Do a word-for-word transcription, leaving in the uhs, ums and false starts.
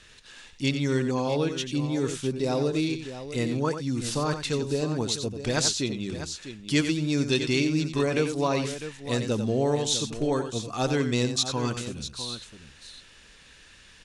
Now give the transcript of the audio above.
in your knowledge, in your fidelity, and what you thought till then was the best in you, giving you the daily bread of life and the moral support of other men's confidence.